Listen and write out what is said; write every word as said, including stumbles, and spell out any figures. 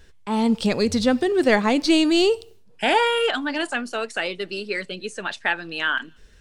And can't wait to jump in with her. Hi, Jamie. Hey, oh my goodness, I'm so excited to be here. Thank you so much for having me on.